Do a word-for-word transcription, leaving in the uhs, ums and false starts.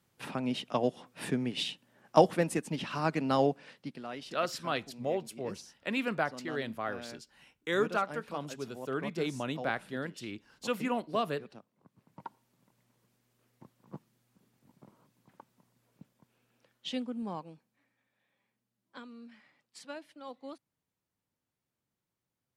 fange ich auch für mich. Auch wenn es jetzt nicht haargenau die gleiche Dust mites, mold spores, and even bacteria and viruses. Air Doctor comes with a thirty-day money-back guarantee, so if you don't love it, schönen guten Morgen. Am zwölften August